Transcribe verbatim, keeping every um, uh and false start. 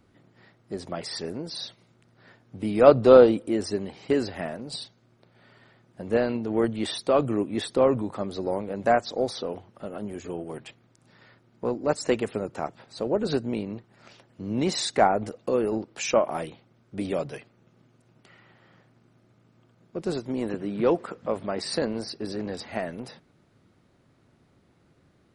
is my sins. Biyadai is in his hands. And then the word yistagru, yistargu comes along, and that's also an unusual word. Well, let's take it from the top. So what does it mean? Niskad oil psha'ai biyadai. What does it mean that the yoke of my sins is in his hand?